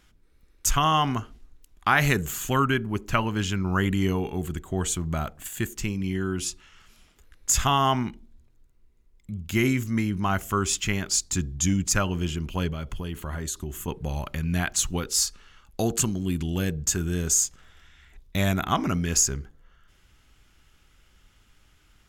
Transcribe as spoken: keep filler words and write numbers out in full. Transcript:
Tom, I had flirted with television and radio over the course of about fifteen years. Tom gave me my first chance to do television play-by-play for high school football, and that's what's ultimately led to this. And I'm going to miss him.